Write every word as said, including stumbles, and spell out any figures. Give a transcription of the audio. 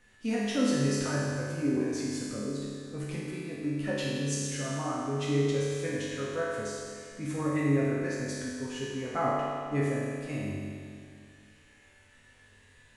He had chosen his time with a view, as he supposed, of conveniently catching Missus Charmant when she had just finished her breakfast, before any other business people should be about, if any came.